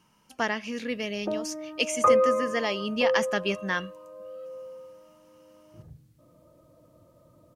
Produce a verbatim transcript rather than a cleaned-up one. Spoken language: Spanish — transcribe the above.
parajes ribereños existentes desde la India hasta Vietnam.